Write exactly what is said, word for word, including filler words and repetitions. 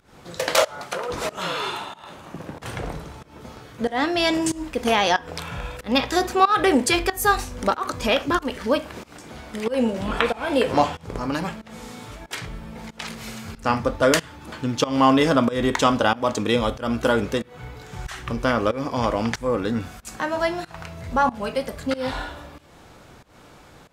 Đó miền cái thẻ ạ. Nè thơ thmó đây mình chơi cắt xong. Bỏ cái thẻ bác mẹ hôi. Ui mù mãi đó nè. Mò, làm bên này mà. Tạm bật tới. Nhưng trong màu ní là bây điệp trong trạm bọn chùm riêng ở trăm trâu tinh. Con ta lỡ ở rõm vơ linh. Ai mà vinh mà. Bao mũi đây thật kia.